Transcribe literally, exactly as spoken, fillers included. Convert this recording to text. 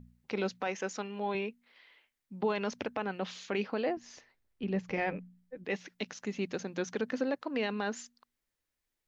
que los paisas son muy buenos preparando frijoles y les quedan des- exquisitos. Entonces creo que esa es la comida más